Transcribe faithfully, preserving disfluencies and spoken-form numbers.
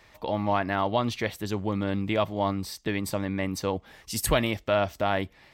got on right now. One's dressed as a woman, the other one's doing something mental. It's his twentieth birthday.